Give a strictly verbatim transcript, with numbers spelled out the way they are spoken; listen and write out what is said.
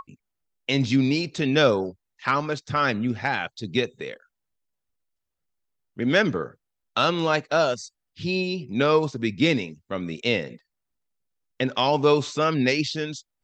and you need to know how much time you have to get there. Remember, unlike us, he knows the beginning from the end. And although some nations